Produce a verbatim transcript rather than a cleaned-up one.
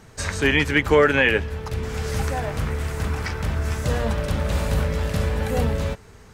So you need to be coordinated.